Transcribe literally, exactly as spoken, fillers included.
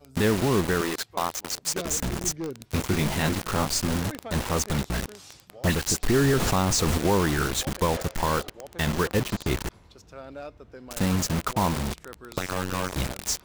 There were various classes of citizens, including handicraftsmen and husbandmen, and a superior class of warriors who dwelt apart and were educated. Things in common, like our guardians.